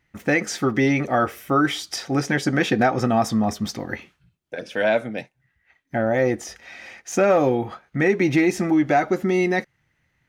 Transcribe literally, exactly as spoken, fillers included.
Thanks for being our first listener submission. That was an awesome, awesome story. Thanks for having me. All right. So maybe Jason will be back with me next.